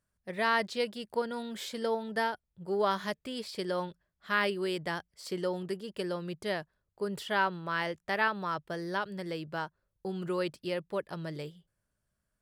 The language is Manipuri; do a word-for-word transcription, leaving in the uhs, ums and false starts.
ꯔꯥꯖ꯭ꯌꯒꯤ ꯀꯣꯅꯨꯡ ꯁꯤꯜꯂꯣꯡꯗ ꯒꯨꯋꯥꯍꯥꯇꯤ ꯁꯤꯜꯂꯣꯡ ꯍꯥꯏꯋꯦꯗ ꯁꯤꯜꯂꯣꯡꯗꯒꯤ ꯀꯤꯂꯣꯃꯤꯇꯔ ꯀꯨꯟꯊ꯭ꯔꯥ ꯃꯥꯏꯜ ꯇꯔꯥꯃꯥꯄꯜ ꯂꯥꯞꯅ ꯂꯩꯕ ꯎꯝꯔꯣꯏꯗ ꯑꯦꯔꯄꯣꯔꯠ ꯑꯃ ꯂꯩ꯫